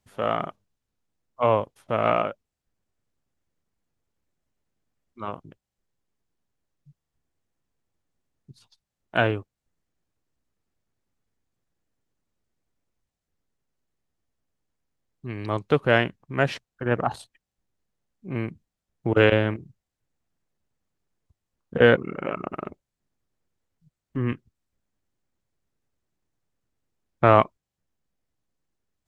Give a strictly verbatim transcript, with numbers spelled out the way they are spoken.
ف اه ف اه ايوه. مم، منطقي يعني، ماشي كده يبقى احسن. مم. و آه، مم. اه